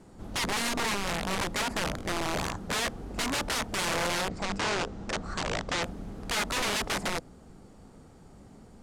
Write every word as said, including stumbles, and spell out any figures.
แต่ว่ามันมันตั้งสองปีอะแล้วแล้วถ้าต่อไปแล้วฉันจะกับใครอะแต่เราก็เลยจะสนิท